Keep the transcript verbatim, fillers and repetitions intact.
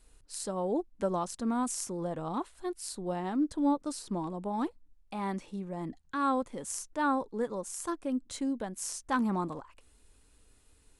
So the Elastomast slid off and swam toward the smaller boy, and he ran out his stout little sucking tube and stung him on the leg.